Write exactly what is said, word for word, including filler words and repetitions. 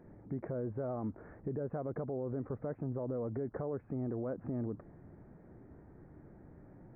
because um, it does have a couple of imperfections, although a good color sand or wet sand would